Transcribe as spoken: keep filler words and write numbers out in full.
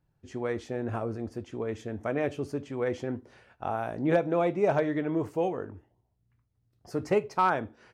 situation, housing situation, financial situation, uh, and you have no idea how you're going to move forward. So take time